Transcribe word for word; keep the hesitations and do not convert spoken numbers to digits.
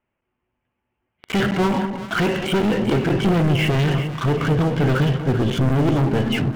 Serpents, reptiles et petits mammifères représentent le reste de son alimentation.